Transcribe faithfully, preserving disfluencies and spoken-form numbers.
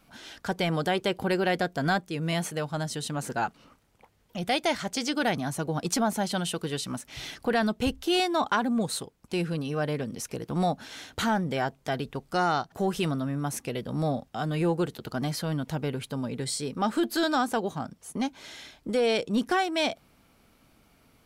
家庭もだいたいこれぐらいだったなっていう目安でお話をしますが、えだいたいはちじぐらいに朝ごはん、一番最初の食事をします。これあのペケのアルモーソっていうふうに言われるんですけれども、パンであったりとかコーヒーも飲みますけれども、あのヨーグルトとかね、そういうの食べる人もいるし、まあ普通の朝ごはんですね。でにかいめ